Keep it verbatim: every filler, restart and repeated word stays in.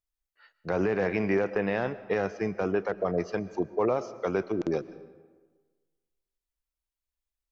Galdera egin didatenean, ea zein taldetakoa naizen futbolaz galdetu didate.